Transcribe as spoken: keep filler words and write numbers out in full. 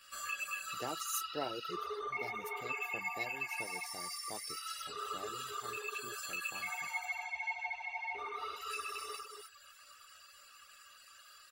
Doves sprouted then escaped from various oversized pockets and trailing handkerchiefs al panto.